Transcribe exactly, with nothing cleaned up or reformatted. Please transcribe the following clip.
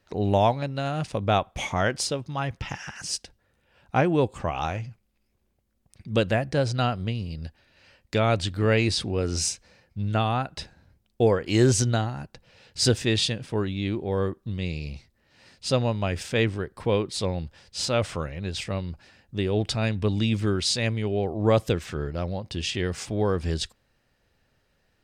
long enough about parts of my past, I will cry. But that does not mean God's grace was not or is not sufficient for you or me. Some of my favorite quotes on suffering is from the old-time believer Samuel Rutherford. I want to share four of his.